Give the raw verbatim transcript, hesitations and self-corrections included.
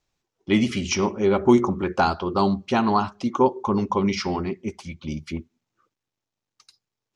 L'edificio era poi completato da un piano attico con un cornicione e triglifi.